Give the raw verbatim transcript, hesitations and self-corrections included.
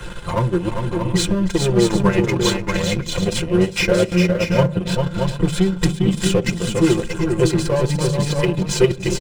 Hungry, hungry. He swam to the little range of land, amidst a great shadow of mountains, proceeded to eat such of the fruit as he saw as he was in safety.